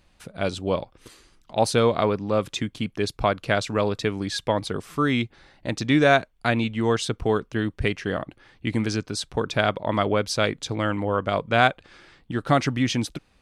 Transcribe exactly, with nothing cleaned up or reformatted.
as well. Also, I would love to keep this podcast relatively sponsor-free, and to do that, I need your support through Patreon. You can visit the support tab on my website to learn more about that. Your contributions th-